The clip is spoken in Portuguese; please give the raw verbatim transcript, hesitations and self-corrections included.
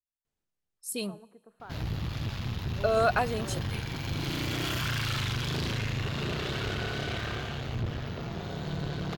Sim. Como que tu faz? Ou tu, Ah, a gente ah, tem.